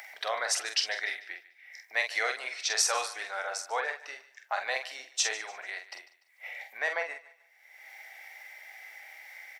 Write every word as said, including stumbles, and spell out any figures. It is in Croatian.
tome slične gripi. Neki od njih će se ozbiljno razboljeti, a neki će i umrijeti. Ne medit...